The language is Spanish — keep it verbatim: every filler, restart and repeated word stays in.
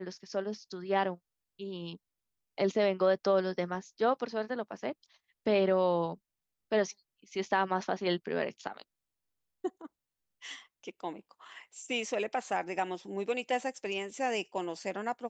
los que solo estudiaron y él se vengó de todos los demás. Yo por suerte lo pasé, pero, pero sí, sí estaba más fácil el primer examen. Qué cómico. Sí, suele pasar, digamos, muy bonita esa experiencia de conocer a una